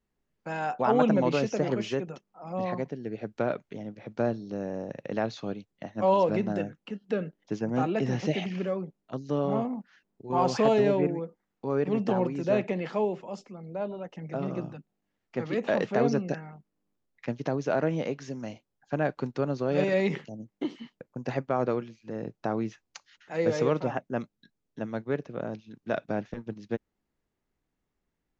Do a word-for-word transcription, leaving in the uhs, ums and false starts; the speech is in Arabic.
وعامة فاول ما موضوع الشتاء السحر بيخش بالذات كده من اه. الحاجات اللي بيحبها، يعني بيحبها ال- العيال الصغيرين. يعني احنا اه بالنسبة لنا جدا جدا. ده زمان ايه اتعلقت ده بالحته دي كبيره سحر، قوي. الله. اه. وحد وعصاية هو بيرمي وهو بيرمي وفولدمورت ده تعويذة. كان يخوف اصلا. لا لا لا، كان جميل اه جدا. كان في فبقيت آه، التعويذة حرفيا. بتاع كان في تعويذة أرانيا إكزيما. فأنا كنت وأنا اي صغير اي. يعني كنت أحب أقعد أقول التعويذة. ايوه بس ايوه برضه ح- فاهم. لما لما كبرت بقى ال- لا بقى الفيلم بالنسبة